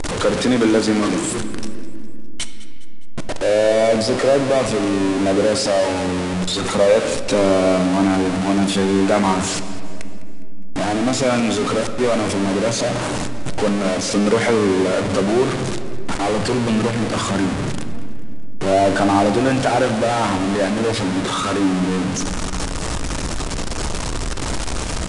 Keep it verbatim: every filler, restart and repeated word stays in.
فكرتني بالذي مضى. آه ذكريات بقى في المدرسة وذكريات آه وانا وانا في الجامعة. يعني مثلا ذكرياتي وانا في المدرسة كنا بنروح الطابور على طول بنروح متأخرين، وكان على طول انت عارف بقى هم بيعملوا في المتأخرين.